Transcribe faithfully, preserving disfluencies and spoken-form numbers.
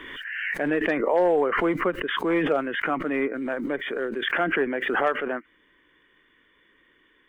And they think, oh, if we put the squeeze on this company and that makes or this country, it makes it hard for them